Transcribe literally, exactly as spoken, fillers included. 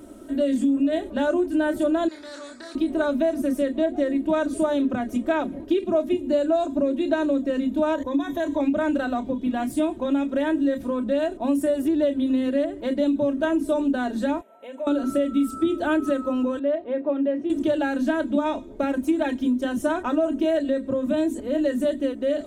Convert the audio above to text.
de journée, la route nationale qui traverse ces deux territoires soit impraticable, qui profite de l'or produit dans nos territoires. Comment faire comprendre à la population qu'on appréhende les fraudeurs, on saisit les minéraux et d'importantes sommes d'argent et qu'on se dispute entre les Congolais et qu'on décide que l'argent doit partir à Kinshasa alors que les provinces et les E T D